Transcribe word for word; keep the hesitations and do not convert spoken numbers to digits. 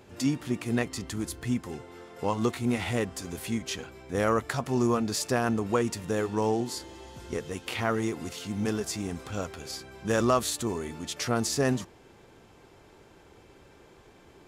deeply connected to its people, while looking ahead to the future. They are a couple who understand the weight of their roles, yet they carry it with humility and purpose. Their love story, which transcends